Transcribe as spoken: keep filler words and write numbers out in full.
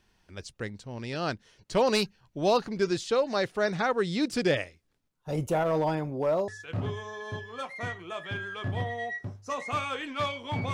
And let's bring Tony on. Tony, welcome to the show, my friend. How are you today? Hey, Daryl, I am well.